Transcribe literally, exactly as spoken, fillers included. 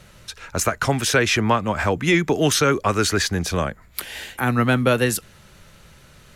as that conversation might not help you, but also others listening tonight. And remember, there's